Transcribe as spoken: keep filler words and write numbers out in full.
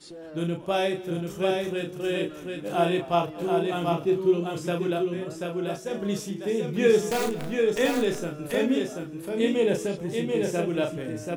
de ne pas être très, très, très, très, aller partout, aller inviter tout le monde. Ça vous la, ça vous la simplicité. Dieu, Dieu aime les saintes familles, aimer la simplicité, ça vous la fait.